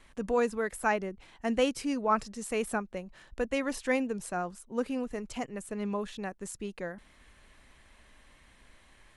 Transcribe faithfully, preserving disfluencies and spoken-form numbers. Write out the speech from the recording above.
The boys were excited, and they too wanted to say something, but they restrained themselves, looking with intentness and emotion at the speaker.